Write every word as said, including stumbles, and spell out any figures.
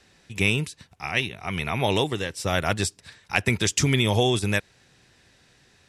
games. I I mean, I'm all over that side. I just I think there's too many holes in that